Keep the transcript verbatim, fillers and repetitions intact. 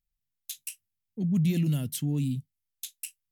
Ogwu dị elu na-atụ oyi.